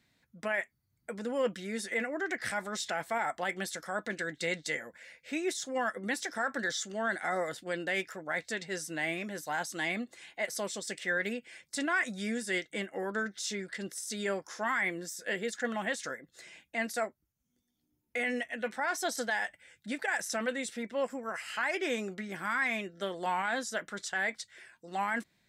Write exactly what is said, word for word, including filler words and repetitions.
but will abuse in order to cover stuff up, like Mister Carpenter did do. He swore, Mister Carpenter swore an oath when they corrected his name, his last name, at Social Security, to not use it in order to conceal crimes, uh, his criminal history. And so, in the process of that, you've got some of these people who are hiding behind the laws that protect law enforcement